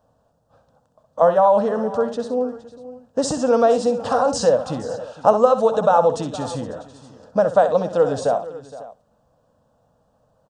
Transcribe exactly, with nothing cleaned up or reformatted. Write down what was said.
Are y'all hearing me preach this morning? This is an amazing concept here. I love what the Bible teaches here. Matter of fact, let me throw this out.